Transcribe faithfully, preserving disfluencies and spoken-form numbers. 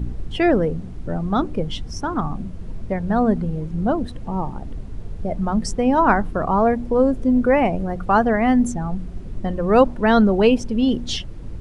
Surely, for a monkish song, their melody is most odd. Yet monks they are, for all are clothed in grey, like Father Anselm, and a rope round the waist of each.